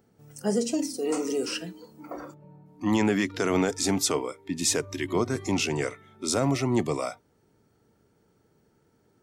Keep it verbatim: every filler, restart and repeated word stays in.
А зачем ты все время врешь, а? Нина Викторовна Земцова, пятьдесят три года, инженер. Замужем не была.